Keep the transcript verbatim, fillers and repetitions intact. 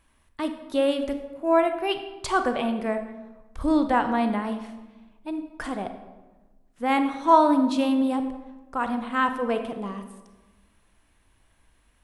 I gave the cord a great tug of anger, pulled out my knife, and cut it. Then, hauling Jamie up, got him half awake at last.